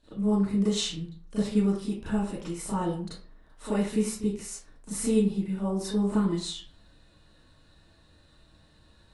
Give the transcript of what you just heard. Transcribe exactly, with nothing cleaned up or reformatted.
on one condition, that he will keep perfectly silent, for if he speaks, the scene he beholds will vanish.